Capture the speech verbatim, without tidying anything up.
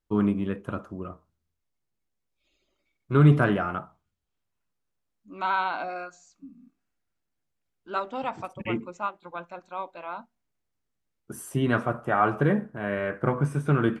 di letteratura. Non italiana. Ma eh, s- l'autore ha fatto Sì. qualcos'altro, qualche altra opera? Sì, ne ha fatte altre, eh, però queste sono le